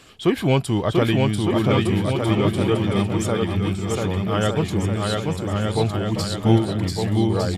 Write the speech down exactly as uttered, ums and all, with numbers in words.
So if you want to actually use, so if you want to use, actually use, inside the description, and you're going to, and you're going to, and you're going to go, go right.